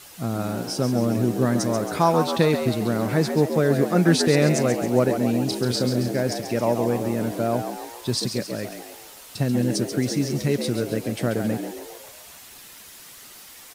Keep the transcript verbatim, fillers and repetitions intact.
uh, someone who grinds a lot of college tape, who's around high school players, who understands like what it means for some of these guys to get all the way to the N F L just to get like ten minutes of preseason tape so that they can try to make